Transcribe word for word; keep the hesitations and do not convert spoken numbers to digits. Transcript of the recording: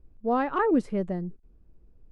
Why, I was here then.